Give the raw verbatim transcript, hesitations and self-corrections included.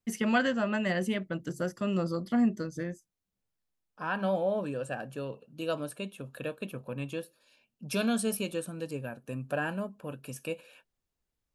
Es que, amor, de todas maneras, si de pronto estás con nosotros, entonces, Ah, no, obvio, o sea, yo, digamos que yo creo que yo con ellos, yo no sé si ellos son de llegar temprano, porque es que